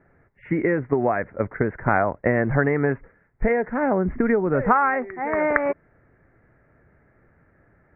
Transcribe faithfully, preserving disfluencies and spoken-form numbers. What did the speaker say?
She is the wife of Chris Kyle, and her name is Taya Kyle in studio with us. Hi. Hey.